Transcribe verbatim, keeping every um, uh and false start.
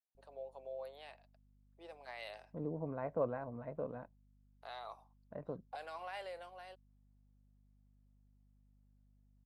ขโมงขโมยเงี้ยพี่ทำไงอ่ะไม่รู้ผมไลฟ์สดแล้วผมไลฟ์สดแล้วอ้าวไลฟ์สดเอาน้องไลฟ์เลยน้องไลฟ์